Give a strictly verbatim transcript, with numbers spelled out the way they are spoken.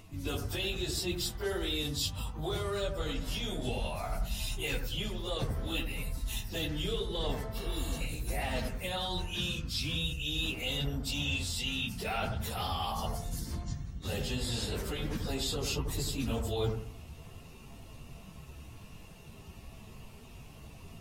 the Vegas experience wherever you are. If you love winning, then you'll love playing at L E G E N D Z dot com. Legends is a free-to-play social casino void.